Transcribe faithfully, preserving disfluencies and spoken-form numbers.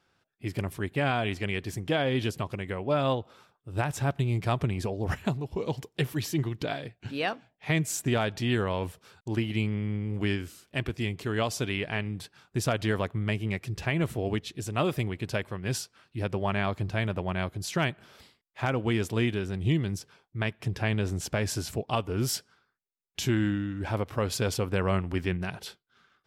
He's going to freak out. He's going to get disengaged. It's not going to go well. That's happening in companies all around the world every single day. Yep. Hence the idea of leading with empathy and curiosity, and this idea of like making a container for, which is another thing we could take from this. You had the one hour container, the one hour constraint. How do we as leaders and humans make containers and spaces for others to have a process of their own within that?